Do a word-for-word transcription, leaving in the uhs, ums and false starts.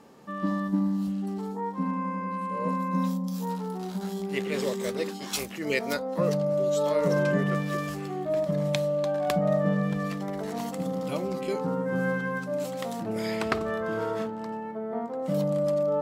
Les prises Aquadex qui inclut maintenant un booster au lieu de deux. Donc,